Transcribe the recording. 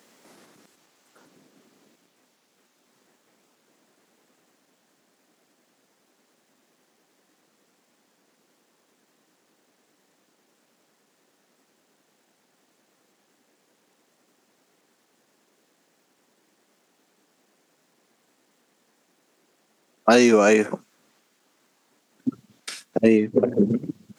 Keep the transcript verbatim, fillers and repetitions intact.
أيوه، أيوه. أيوه.